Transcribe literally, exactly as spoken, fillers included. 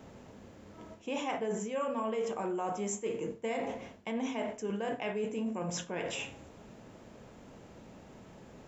He had a zero knowledge on logistics then and had to learn everything from scratch.